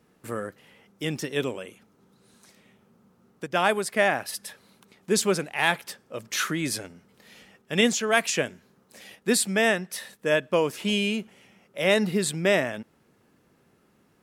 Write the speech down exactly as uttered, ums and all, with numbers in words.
into Italy. The die was cast. This was an act of treason, an insurrection. This meant that both he and his men